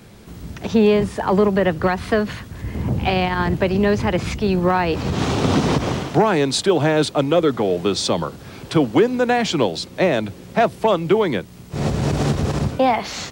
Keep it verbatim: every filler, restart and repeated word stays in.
He is a little bit aggressive, and but he knows how to ski right. Brian still has another goal this summer, to win the Nationals and have fun doing it. Yes.